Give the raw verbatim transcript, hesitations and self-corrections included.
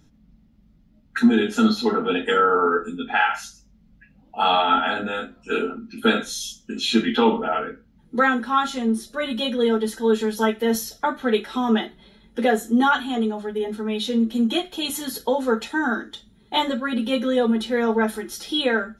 committed some sort of an error in the past, uh, and that the defense should be told about it. Brown cautions Brady Giglio disclosures like this are pretty common, because not handing over the information can get cases overturned. And the Brady Giglio material referenced here